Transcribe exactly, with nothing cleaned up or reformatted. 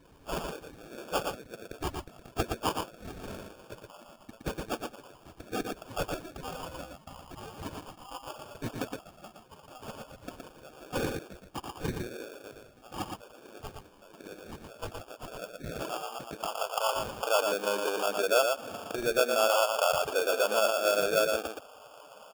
Ada